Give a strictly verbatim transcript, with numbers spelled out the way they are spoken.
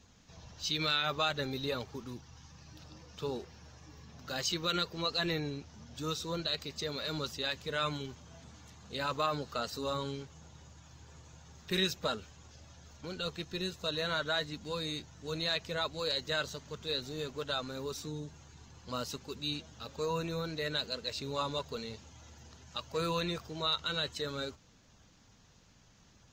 shi ma ya ba da miliyan hudu. To gashi bana kuma kanin Josu wanda ake ce ma Amos ya kira mu ya ba mu kasuwan principal. Mun dauki principal yana daji boye, wani ya kira boye a jihar Sokoto ya zo ya gwada mai wasu masu kuɗi. Akwai wani wanda yana ƙarƙashin Wamako ne, akwai wani kuma ana ce mai